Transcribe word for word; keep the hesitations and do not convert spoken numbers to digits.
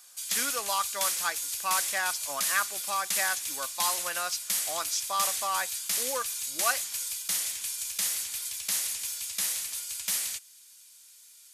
to the Locked On Titans podcast on Apple Podcasts. You are following us on Spotify or what